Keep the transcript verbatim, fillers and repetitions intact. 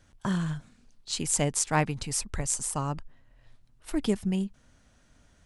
"Ah," she said, striving to suppress a sob. "Forgive me."